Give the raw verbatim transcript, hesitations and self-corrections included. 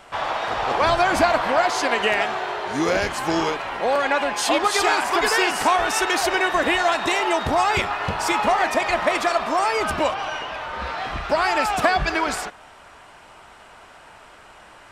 Well, there's that aggression again. You asked for it. Or another cheap oh, shot from Sin Cara. Submission maneuver here on Daniel Bryan. Sin Cara taking a page out of Bryan's book. Bryan is tapping to his...